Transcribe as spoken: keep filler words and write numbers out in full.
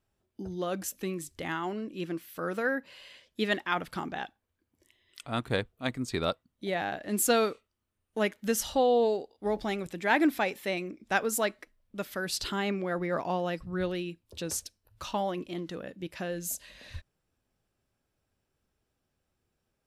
lugs things down even further, even out of combat. Okay, I can see that. Yeah, and so like this whole role-playing with the dragon fight thing, that was like the first time where we were all like really just calling into it, because